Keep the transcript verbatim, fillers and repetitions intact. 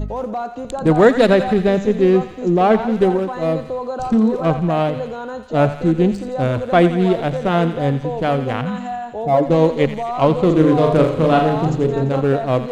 The work that I presented is largely the work of two of my uh, students, uh, Faizi Asan and Xiao Yang, although it's also the result of collaboration with a number of